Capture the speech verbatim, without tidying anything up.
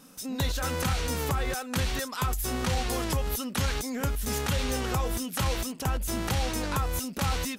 Nicht antanken, feiern mit dem Atzen-Logo, schubsen, drücken, hüpfen, springen, raufen, saufen, tanzen, Bogen, Atzen, Party,